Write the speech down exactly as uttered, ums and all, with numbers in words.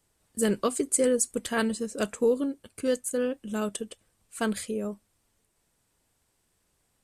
Sein offizielles botanisches Autorenkürzel lautet „van Geel“.